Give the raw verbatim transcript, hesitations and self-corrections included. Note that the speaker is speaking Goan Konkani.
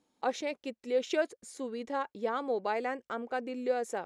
अशें कितल्योश्योच सुविधा ह्या मोबायलान आमकां दिल्ल्यो आसा.